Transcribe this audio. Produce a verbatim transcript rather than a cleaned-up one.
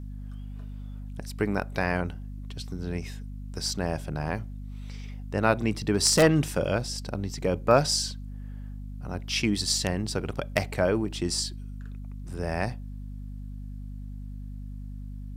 Let's bring that down just underneath the snare for now. Then I'd need to do a send first. I'd need to go bus, and I'd choose a send. So I'm going to put echo, which is there.